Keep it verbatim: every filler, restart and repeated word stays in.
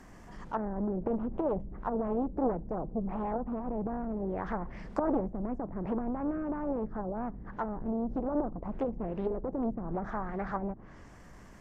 เหมือนเป็นแพ็กเกจเอาไว้ตรวจเจาะภูมิแพ้ว่าแพ้อะไรบ้างอะไรอย่างเงี้ยค่ะก็เดี๋ยวสามารถสอบถามพยาบาลด้านหน้าได้เลยค่ะว่าอันนี้คิดว่าเหมาะกับแพ็กเกจไหนดีแล้วก็จะมีสามราคานะคะ